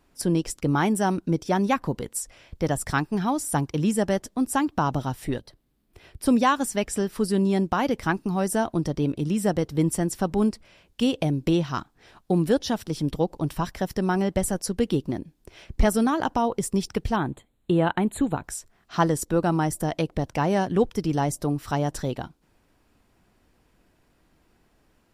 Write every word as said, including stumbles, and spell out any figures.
Zunächst gemeinsam mit Jan Jakobitz, der das Krankenhaus Sankt Elisabeth und Sankt Barbara führt. Zum Jahreswechsel fusionieren beide Krankenhäuser unter dem Elisabeth-Vinzenz-Verbund GmbH, um wirtschaftlichem Druck und Fachkräftemangel besser zu begegnen. Personalabbau ist nicht geplant, eher ein Zuwachs. Halles Bürgermeister Egbert Geier lobte die Leistung freier Träger.